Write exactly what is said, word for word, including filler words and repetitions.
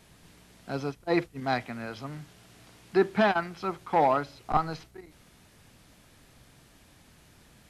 as a safety mechanism depends, of course, on the speed.